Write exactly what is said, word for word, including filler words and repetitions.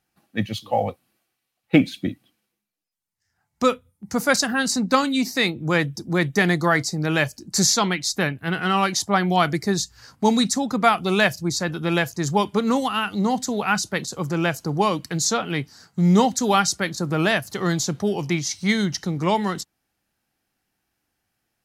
They just call it hate speech. But Professor Hanson, don't you think we're we're denigrating the left to some extent? And, and I'll explain why. Because when we talk about the left, we say that the left is woke, but not, not all aspects of the left are woke. And certainly not all aspects of the left are in support of these huge conglomerates.